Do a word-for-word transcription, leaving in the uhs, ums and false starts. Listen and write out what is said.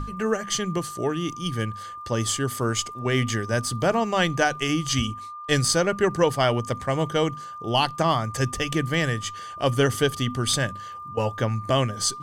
direction before you even place your first wager. That's bet online dot a g, and set up your profile with the promo code LOCKEDON to take advantage of their fifty percent welcome bonus.